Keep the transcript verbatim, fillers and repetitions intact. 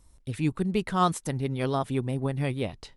If you can be constant in your love, you may win her yet.